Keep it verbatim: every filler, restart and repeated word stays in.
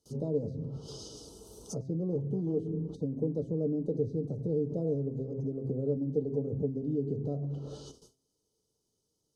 hectáreas. Haciendo los estudios se encuentra solamente trescientas tres hectáreas de lo que, de lo que realmente le correspondería y que está